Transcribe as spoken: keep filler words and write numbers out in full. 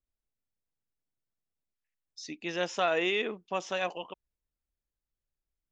Se quiser sair, eu posso sair a qualquer